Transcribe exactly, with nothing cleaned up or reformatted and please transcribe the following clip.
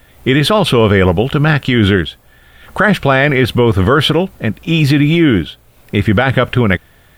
It is also available to Mac users. CrashPlan is both versatile and easy to use. If you back up to an